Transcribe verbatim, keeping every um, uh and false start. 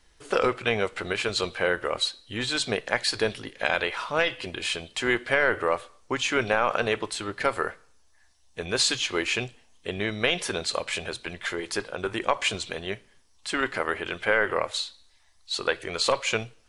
With the opening of permissions on paragraphs, users may accidentally add a hide condition to a paragraph which you are now unable to recover. In this situation, a new maintenance option has been created under the Options menu to recover hidden paragraphs. Selecting this option,